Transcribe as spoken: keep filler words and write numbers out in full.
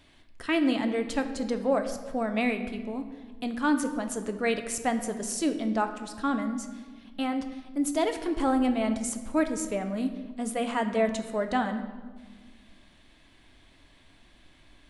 kindly undertook to divorce poor married people, in consequence of the great expense of a suit in Doctors' Commons, and, instead of compelling a man to support his family, as they had theretofore done,